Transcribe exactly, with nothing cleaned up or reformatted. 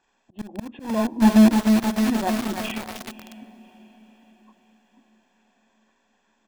Die Route nannten sie Iratisch.